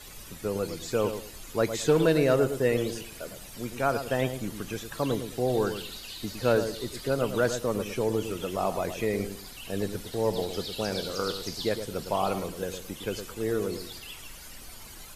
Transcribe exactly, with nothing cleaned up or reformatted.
ability. So, like so many other things, we got to thank you for just coming forward, because it's going to rest on the shoulders of the Lao Baixing and the deplorables of planet Earth to get to the bottom of this, because clearly